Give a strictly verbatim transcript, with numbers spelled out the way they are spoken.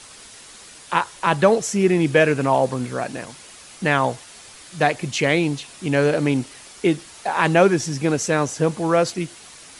I, I don't see it any better than Auburn's right now. Now, that could change. You know, I mean, it. I know this is going to sound simple, Rusty,